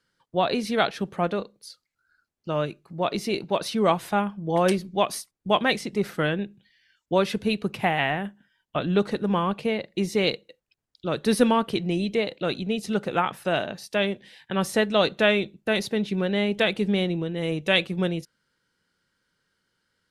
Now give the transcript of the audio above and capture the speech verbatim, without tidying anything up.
What is your actual product? Like, what is it? What's your offer? Why is what's what makes it different? Why should people care? Like, look at the market. Is it like, does the market need it? Like, you need to look at that first. Don't. And I said, like, don't don't spend your money. Don't give me any money. Don't give money to